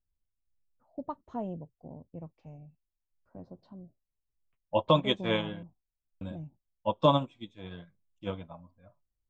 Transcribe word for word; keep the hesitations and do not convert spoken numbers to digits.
호박파이 먹고 이렇게. 그래서 참 어떤 게 제일, 다르구나. 네. 네. 어떤 음식이 제일 기억에 남으세요?